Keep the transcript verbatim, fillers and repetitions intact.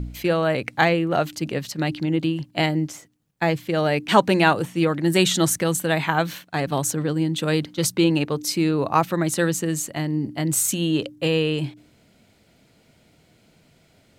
I feel like I love to give to my community, and I feel like helping out with the organizational skills that I have, I've also really enjoyed just being able to offer my services and, and see a